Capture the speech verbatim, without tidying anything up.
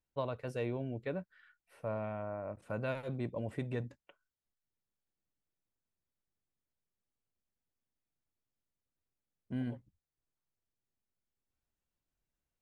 العضلة كذا يوم وكده. ف... فده بيبقى مفيد جدا. امم.